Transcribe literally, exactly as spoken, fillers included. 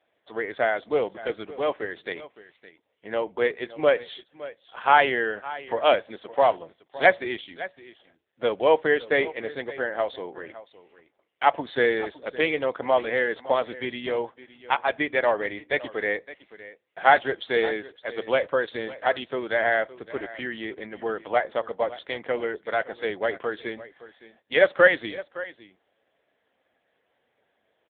to rate as high as well because of the welfare state. You know, but it's much higher for us, and it's a problem. So that's the issue. The welfare state and the single-parent household rate. Apu says, opinion on Kamala Harris Kwanzaa video. I, I did that already. Thank you for that. Hydrip says, as a black person, how do you feel that I have to put a period in the word black, talk about skin color, but I can say white person? Yeah, that's crazy.